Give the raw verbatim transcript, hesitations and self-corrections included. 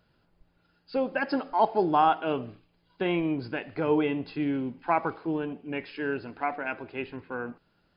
So that's an awful lot of things that go into proper coolant mixtures and proper application for